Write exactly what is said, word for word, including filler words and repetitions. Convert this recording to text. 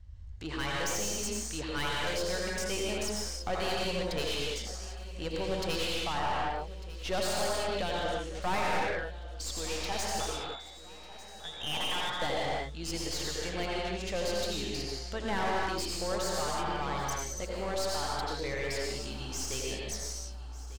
Behind the scenes, behind those nerving statements, are the implementations, the implementation file, just like you've done with prior Squish test code. Then, using the scripting language you've chosen to use, but now with these corresponding lines that correspond to the various B D D statements.